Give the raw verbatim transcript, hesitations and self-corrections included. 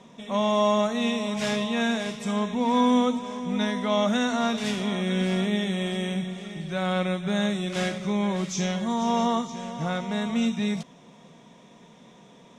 آینه تو بود نگاه علی، در بین کوچه ها همه میدید